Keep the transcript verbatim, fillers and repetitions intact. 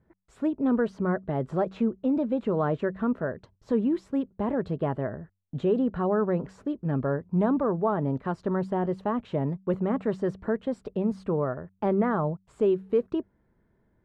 Sleep Number smart beds let you individualize your comfort, so you sleep better together. J D Power ranks Sleep Number number one in customer satisfaction with mattresses purchased in-store. And now, save fifty percent